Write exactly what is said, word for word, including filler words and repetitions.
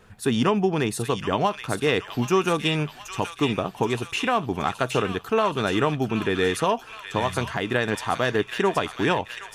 그래서 이런 부분에 있어서 명확하게 구조적인 접근과 거기에서 필요한 부분, 아까처럼 이제 클라우드나 이런 부분들에 대해서 정확한 가이드라인을 잡아야 될 필요가 있고요.